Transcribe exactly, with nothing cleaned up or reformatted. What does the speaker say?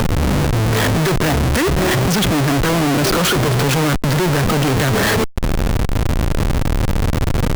Doprawdy? Z uśmiechem pełnym rozkoszy powtórzyła druga kobieta.